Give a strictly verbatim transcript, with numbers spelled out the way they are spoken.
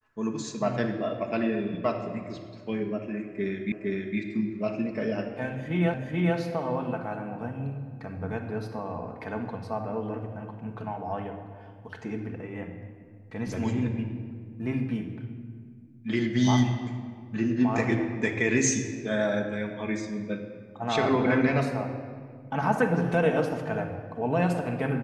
بقول له بص ابعتها لي بقى، ابعتها لي، ابعت لي لينك سبوتيفاي، ابعت لي لينك بيوتيوب، ابعت لي لينك اي حاجه. كان في كان في يا اسطى هقول لك على مغني كان بجد يا اسطى كلامه كان صعب قوي لدرجه ان انا كنت ممكن اقعد اعيط واكتئب بالايام. كان ده اسمه مين ليل ده؟ بيب. ليل بيب. ما اعرفش. للبيب. ما للبيب ده اعرفش. ده كارثي ده ده يا نهار اسود ده. كنت انا بشغل اغنيه من بجد يا هنا. اسطى انا حاسسك بتتريق يا اسطى في كلامك، والله يا اسطى كان جامد